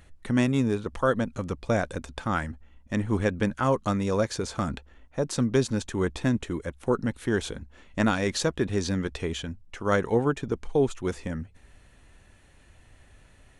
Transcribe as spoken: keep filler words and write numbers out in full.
commanding the Department of the Platte at the time, and who had been out on the Alexis hunt, had some business to attend to at Fort McPherson, and I accepted his invitation to ride over to the post with him.